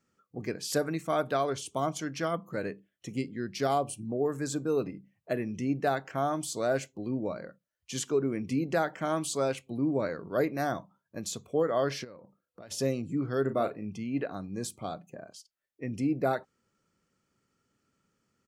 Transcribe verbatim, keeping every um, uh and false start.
will get a seventy-five dollars sponsored job credit to get your jobs more visibility at Indeed.com slash Blue Wire. Just go to Indeed.com slash Blue Wire right now and support our show by saying you heard about Indeed on this podcast. Indeed.